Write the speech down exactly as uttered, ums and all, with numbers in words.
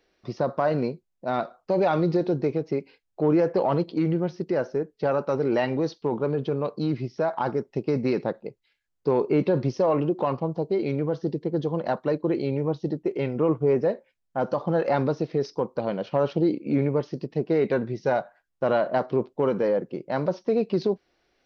Visa পায়নি। আহ, তবে আমি যেটা দেখেছি, কোরিয়াতে অনেক ইউনিভার্সিটি আছে যারা তাদের ল্যাঙ্গুয়েজ প্রোগ্রামের জন্য ই ভিসা আগের থেকে দিয়ে থাকে। তো এইটা ভিসা অলরেডি কনফার্ম থাকে, ইউনিভার্সিটি থেকে যখন অ্যাপ্লাই করে ইউনিভার্সিটিতে এনরোল হয়ে যায়, আহ, তখন আর এম্বাসি ফেস করতে হয় না, সরাসরি ইউনিভার্সিটি থেকে এটার ভিসা তারা অ্যাপ্রুভ করে দেয় আর কি। এম্বাসি থেকে কিছু